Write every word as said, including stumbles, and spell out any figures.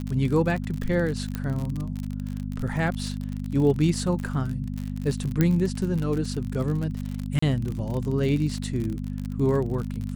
When you go back to Paris, Colonel, perhaps you will be so kind as to bring this to the notice of government and of all the ladies, too, who are working